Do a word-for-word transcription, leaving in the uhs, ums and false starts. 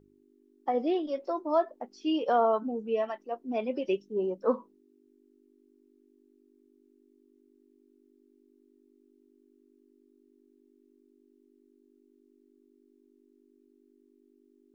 अरे ये तो बहुत अच्छी मूवी है, मतलब मैंने भी देखी है ये तो।